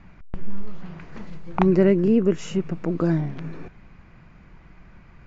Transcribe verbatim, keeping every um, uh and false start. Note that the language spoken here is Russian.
недорогие большие попугаи